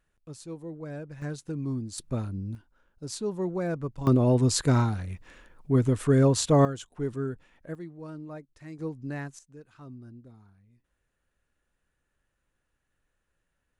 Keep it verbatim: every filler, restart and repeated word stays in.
A silver web has the moon spun, a silver web upon all the sky, where the frail stars quiver, every one like tangled gnats that hum and die.